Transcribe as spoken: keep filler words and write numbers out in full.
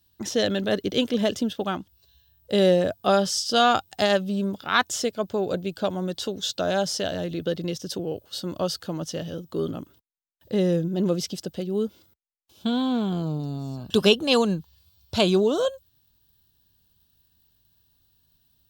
serie, men et enkelt halvtimesprogram. Øh, og så er vi ret sikre på, at vi kommer med to større serier i løbet af de næste to år, som også kommer til at have gåden om. Øh, men hvor vi skifter periode. Hmm. Du kan ikke nævne perioden?